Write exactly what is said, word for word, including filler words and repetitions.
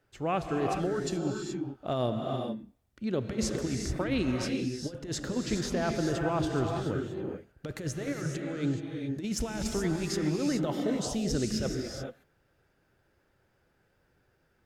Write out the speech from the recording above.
roster. It's more to, um, you know, basically praise what this coaching staff and this roster is doing, because they are doing these last three weeks and really the whole season except